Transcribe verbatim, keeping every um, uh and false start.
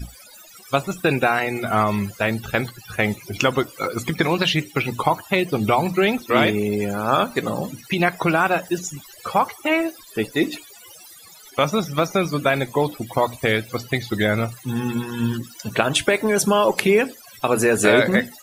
Was ist denn dein ähm, dein Trendgetränk? Ich glaube, es gibt den Unterschied zwischen Cocktails und Longdrinks, right? Ja, genau. Pina Colada ist ein Cocktail? Richtig. Was ist, was sind so deine Go-To-Cocktails? Was trinkst du gerne? Mm, Planschbecken ist mal okay, aber sehr selten. Äh,